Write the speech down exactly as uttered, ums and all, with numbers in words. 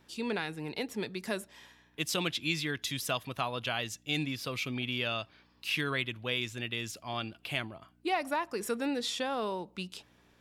humanizing and intimate because it's so much easier to self-mythologize in these social media curated ways than it is on camera. Yeah, exactly. So then the show became